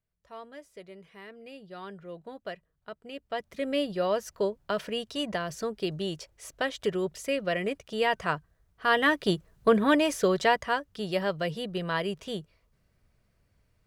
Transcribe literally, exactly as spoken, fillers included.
Thomas Sydenham ने यौन रोगों पर अपने पत्र में यौज़ को अफ्रीकी दासों के बीच स्पष्ट रूप से वर्णित किया था, हालांकि उन्होंने सोचा था कि यह वही बीमारी थी